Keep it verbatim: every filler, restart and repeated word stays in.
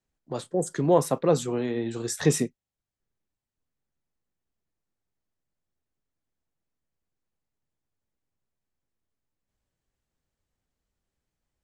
Moi, je pense que moi, à sa place, j'aurais, j'aurais stressé.